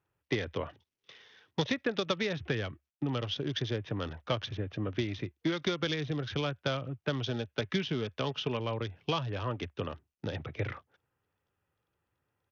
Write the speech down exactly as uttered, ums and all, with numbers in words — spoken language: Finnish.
tietoa. Mutta sitten tuota viestejä numerossa yksi seitsemän kaksi seitsemän viisi. Yökyöpeli esimerkiksi laittaa tämmöisen, että kysyy, että onko sulla Lauri lahja hankittuna? No enpä kerro.